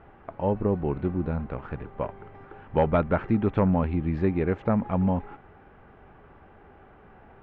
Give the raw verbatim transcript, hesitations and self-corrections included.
و آب را برده بودند داخل باغ. با بدبختی دوتا ماهی ریزه گرفتم، اما